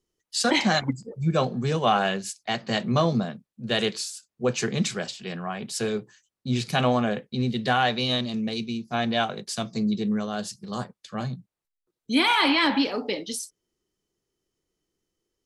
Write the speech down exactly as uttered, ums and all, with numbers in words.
sometimes you don't realize at that moment that it's what you're interested in, right? So you just kind of want to, you need to dive in and maybe find out it's something you didn't realize that you liked, right? Yeah, yeah, be open. Just